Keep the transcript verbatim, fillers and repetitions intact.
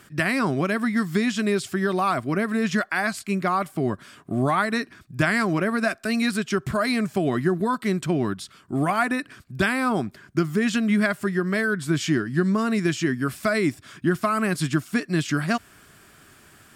down, whatever your vision is for your life, whatever it is you're asking God for, write it down. Whatever that thing is that you're praying for, you're working towards, write it down. The vision you have for your marriage this year, your money this year, your faith, your finances, your fitness, your health.